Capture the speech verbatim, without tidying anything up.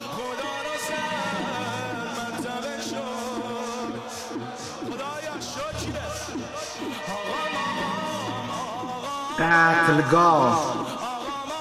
خدا رو سر مرتبه شد خدایا شکره آقا مامان آقا قتلگاه